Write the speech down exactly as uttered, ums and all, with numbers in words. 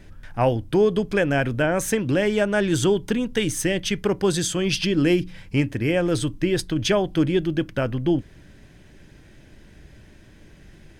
Ao todo, o plenário da Assembleia analisou trinta e sete proposições de lei, entre elas o texto de autoria do deputado doutor